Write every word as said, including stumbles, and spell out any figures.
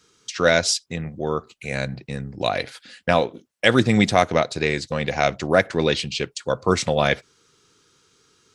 stress in work and in life. Now, everything we talk about today is going to have direct relationship to our personal life.